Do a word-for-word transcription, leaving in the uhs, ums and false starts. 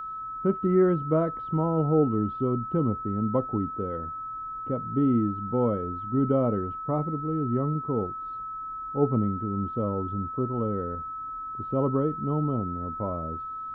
Fifty years back, small holders sowed timothy and buckwheat there, kept bees, boys, grew daughters profitably as young colts, opening to themselves in fertile air. To celebrate, no men are paused.